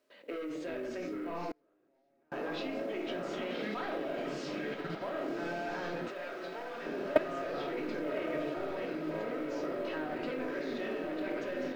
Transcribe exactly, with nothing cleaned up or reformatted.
is uh, Saint Barbara. Now she's a patron saint of fireworks, uh, and uh, was born in the third century to a pagan family. Uh, became a Christian, rejected